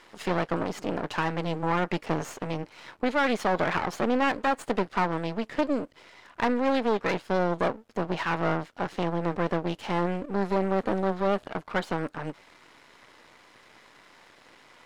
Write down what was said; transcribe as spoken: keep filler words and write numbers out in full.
feel like I'm wasting their time anymore because, I mean, we've already sold our house. I mean, that that's the big problem. I mean, we couldn't, I'm really, really grateful that, that we have a, a family member that we can move in with and live with. Of course, I'm, I'm